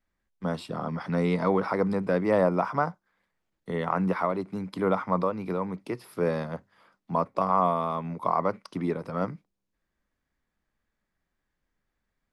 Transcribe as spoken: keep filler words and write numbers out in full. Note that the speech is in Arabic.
ماشي يا عم، احنا ايه اول حاجة بنبدأ بيها هي اللحمة. إيه، عندي حوالي اتنين كيلو لحمة ضاني كده من الكتف، آه، مقطعة مكعبات كبيرة، تمام.